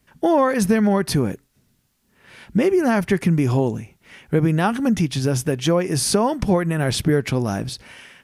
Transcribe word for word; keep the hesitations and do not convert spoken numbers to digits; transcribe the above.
Or is there more to it? Maybe laughter can be holy. Rabbi Nachman teaches us that joy is so important in our spiritual lives